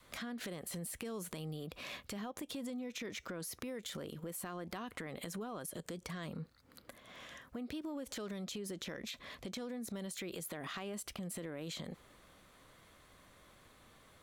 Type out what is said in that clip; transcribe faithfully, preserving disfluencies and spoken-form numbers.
confidence, and skills they need to help the kids in your church grow spiritually with solid doctrine as well as a good time. When people with children choose a church, the children's ministry is their highest consideration.